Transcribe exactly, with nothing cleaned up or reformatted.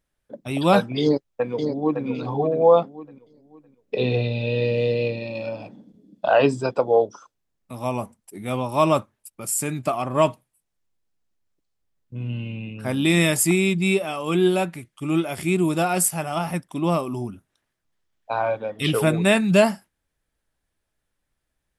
ايوه. خلينا نقول إن هو آه، عزت أبو عوف. غلط، اجابة غلط، بس انت قربت. مم. خليني يا سيدي اقول لك الكلو الاخير، وده اسهل واحد كلو هقوله لك. تعالى مش هقول. الفنان ده